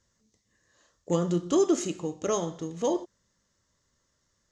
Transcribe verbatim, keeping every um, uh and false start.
Quando tudo ficou pronto, voltou